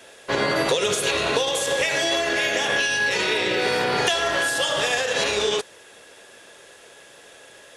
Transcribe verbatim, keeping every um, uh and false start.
Con los tiempos que vuelven a mí, tan soberbios.